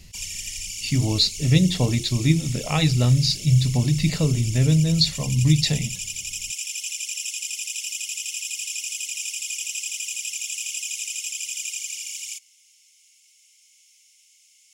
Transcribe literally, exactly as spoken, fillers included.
He was eventually to lead the islands into political independence from Britain.